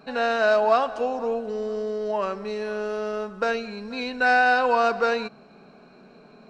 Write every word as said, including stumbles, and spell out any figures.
وقر ومن بيننا وبين